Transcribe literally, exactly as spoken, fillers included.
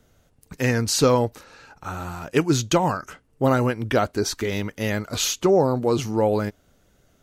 And so uh, it was dark when I went and got this game, and a storm was rolling